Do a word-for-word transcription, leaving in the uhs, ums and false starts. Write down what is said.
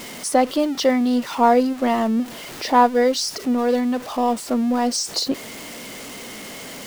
Second journey, Hari Ram traversed northern Nepal from west to